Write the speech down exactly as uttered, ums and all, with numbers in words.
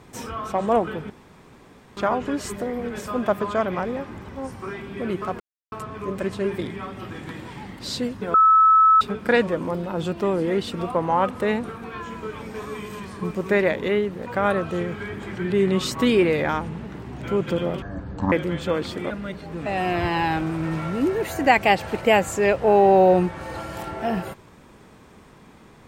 sau mă rog, ce au vârst Sfânta Fecioară Maria a murit dintre cei vii. Și credem în ajutorul ei și după moarte, în puterea ei de care de liniștire a tuturor credincioșilor. Um, nu știu dacă aș putea să o